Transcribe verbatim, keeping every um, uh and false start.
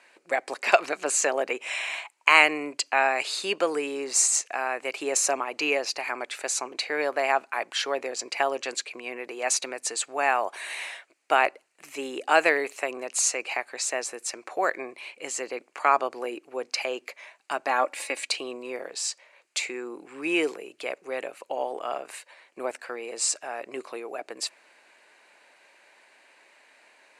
replica of the facility. And uh, he believes uh, that he has some idea as to how much fissile material they have. I'm sure there's intelligence community estimates as well. But the other thing that Sig Hecker says that's important is that it probably would take about fifteen years to really get rid of all of North Korea's uh, nuclear weapons.